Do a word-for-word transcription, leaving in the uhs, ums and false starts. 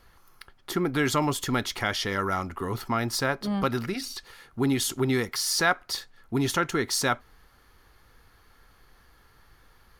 Too, there's almost too much cachet around growth mindset, mm. but at least when you when you accept when you start to accept